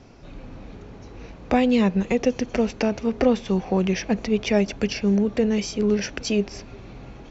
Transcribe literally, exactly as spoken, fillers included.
понятно, это ты просто от вопроса уходишь отвечать почему ты насилуешь птиц